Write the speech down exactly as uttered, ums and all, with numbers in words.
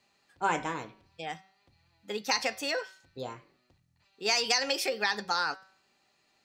Oh, I died. Yeah. Did he catch up to you? Yeah. Yeah, you gotta make sure you grab the bomb.